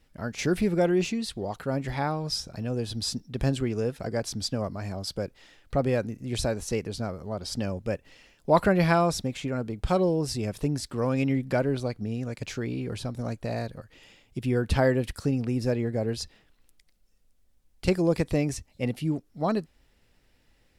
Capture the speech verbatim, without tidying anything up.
aren't sure if you've got issues, walk around your house. I know there's some, depends where you live. I got some snow at my house, but probably on your side of the state, there's not a lot of snow. But walk around your house, make sure you don't have big puddles. You have things growing in your gutters like me, like a tree or something like that. Or if you're tired of cleaning leaves out of your gutters, take a look at things. And if you want to